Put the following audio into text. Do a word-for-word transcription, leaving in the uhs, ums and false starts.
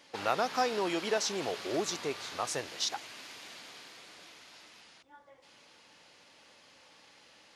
ななかいの呼び出しにも応じてきませんでした。